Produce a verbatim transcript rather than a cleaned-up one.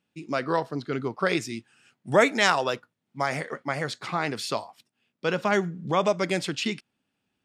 my girlfriend's going to go crazy. Right now, like my hair, my hair's kind of soft, but if I rub up against her cheek,